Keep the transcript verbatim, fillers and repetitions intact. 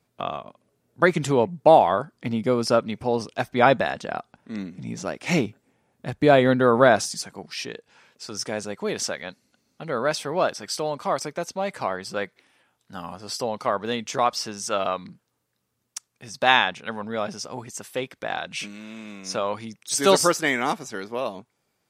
uh, break into a bar, and he goes up and he pulls an F B I badge out. Mm. And he's like, hey, F B I, you're under arrest. He's like, oh, shit. So this guy's like, wait a second. Under arrest for what? It's like, stolen car. It's like, that's my car. He's like, no, it's a stolen car. But then he drops his um, his badge, and everyone realizes, oh, it's a fake badge. Mm. So he so still... He's impersonating an officer as well.